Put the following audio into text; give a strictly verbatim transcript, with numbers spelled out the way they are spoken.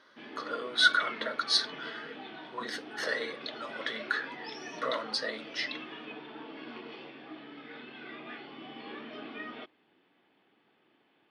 close contacts with the Nordic Bronze Age.